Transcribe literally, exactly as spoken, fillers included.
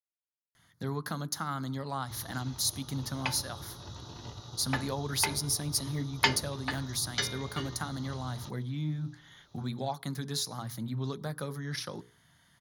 There will come a time in your life, and I'm speaking to myself. Some of the older seasoned saints in here, you can tell the younger saints, there will come a time in your life where you will be walking through this life and you will look back over your shoulder